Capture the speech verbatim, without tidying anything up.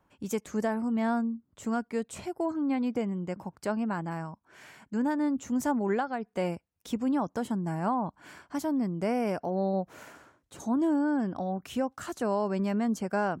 이제 두 달 후면 중학교 최고 학년이 되는데 걱정이 많아요. 누나는 중삼 올라갈 때 기분이 어떠셨나요? 하셨는데 어 저는 어 기억하죠. 왜냐면 제가